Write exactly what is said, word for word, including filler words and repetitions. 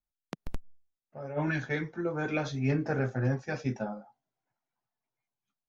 Para un ejemplo, ver la siguiente referencia citada.